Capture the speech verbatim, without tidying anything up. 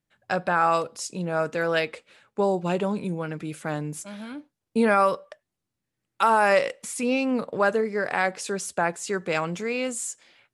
about, you know, they're like, well, why don't you want to be friends? Mm-hmm. You know, uh, seeing whether your ex respects your boundaries